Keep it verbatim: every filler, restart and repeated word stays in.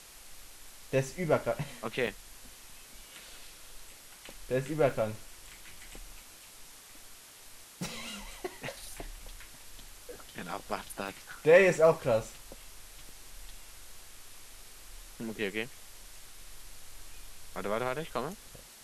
Der ist überkrank. Okay. Der ist überkrank. Genau, Bastard. Der hier ist auch krass. Okay, okay. Warte, warte, warte, ich komme.